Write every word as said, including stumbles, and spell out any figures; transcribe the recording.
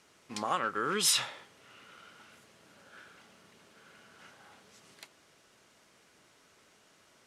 monitors.